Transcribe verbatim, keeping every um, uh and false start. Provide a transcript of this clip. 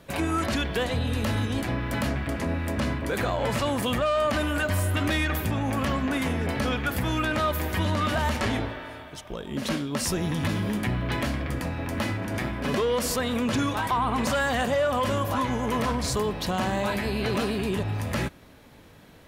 You today, because those loving lips that made a fool of me could be fooling a fool like you. It's plain to see. Those same two arms that held a fool so tight.